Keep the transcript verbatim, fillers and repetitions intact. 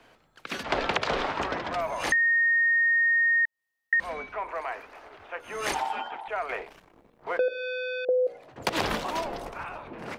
Bravo. Oh, it's compromised. Securing the center Charlie. We're